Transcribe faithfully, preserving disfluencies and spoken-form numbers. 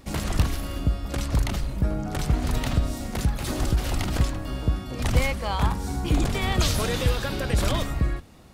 痛えか？痛えの。これで分かったでしょ。